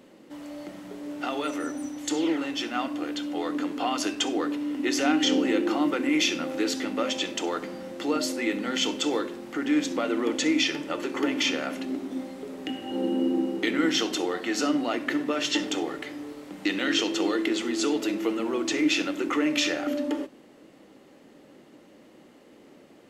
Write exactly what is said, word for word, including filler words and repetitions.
However, total engine output, or composite torque, is actually a combination of this combustion torque plus the inertial torque produced by the rotation of the crankshaft. Inertial torque is unlike combustion torque. Inertial torque is resulting from the rotation of the crankshaft.